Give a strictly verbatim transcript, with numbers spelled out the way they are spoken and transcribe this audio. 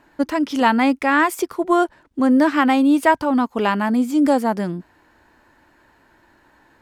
थांखि लानाय गासिखौबो मोन्नो हानायनि जाथावनाखौ लानानै जिंगा जादों।